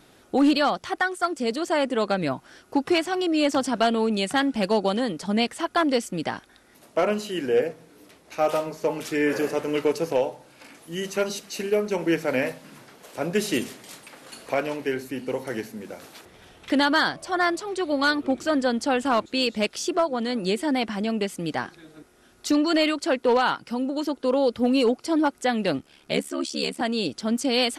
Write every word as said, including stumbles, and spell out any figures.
오히려 타당성 재조사에 들어가며 국회 상임위에서 잡아놓은 예산 백억 원은 전액 삭감됐습니다. 빠른 시일 내에 타당성 재조사 등을 거쳐서 이천십칠 년 정부 예산에 반드시 반영될 수 있도록 하겠습니다. 그나마 천안 청주공항 복선전철 사업비 백십억 원은 예산에 반영됐습니다. 중부내륙철도와 경부고속도로 동이 옥천 확장 등 에스오씨 예산이 전체의